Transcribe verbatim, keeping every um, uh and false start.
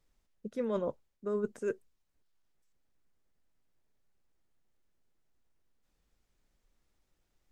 生き物、動物。